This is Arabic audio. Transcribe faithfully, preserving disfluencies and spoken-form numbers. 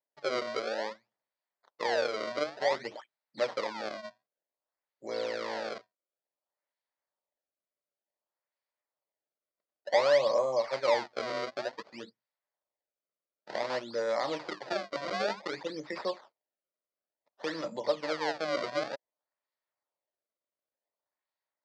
مثلا و اه اه حاجة ألترناتيف كده كتير. عمل عمل فيلم فيلم فيس اوف، فيلم بغض النظر هو فيلم قديم